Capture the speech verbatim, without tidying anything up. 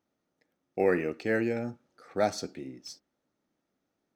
Oriocarya crassipes.